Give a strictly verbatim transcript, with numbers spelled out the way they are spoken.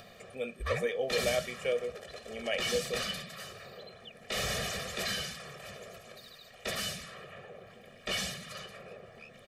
when because they overlap each other and you might miss them.